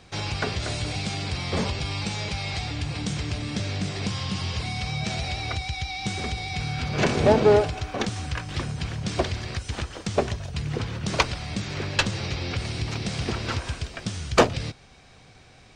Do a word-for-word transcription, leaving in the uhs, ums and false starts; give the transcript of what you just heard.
Monggo.